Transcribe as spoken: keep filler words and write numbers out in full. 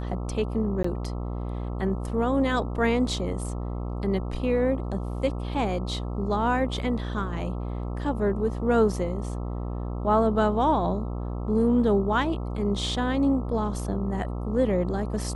had taken root and thrown out branches, and appeared a thick hedge, large and high, covered with roses, while above all bloomed a white and shining blossom that glittered like a